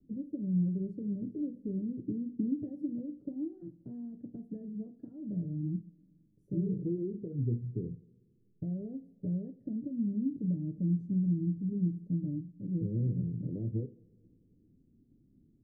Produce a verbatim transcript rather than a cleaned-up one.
Deixa eu ver, mas eu gostei muito do filme e me impressionei com a, a capacidade vocal dela, né? Sim, foi aí que ela me conquistou. Ela, ela canta muito bem, ela tem um timbre muito bonito também. Eu gostei. É, ela é uma voz